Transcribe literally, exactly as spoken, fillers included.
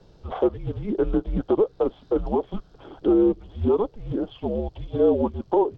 الحديدي الذي يترأس الوفد بزيارته السعودية ولقاء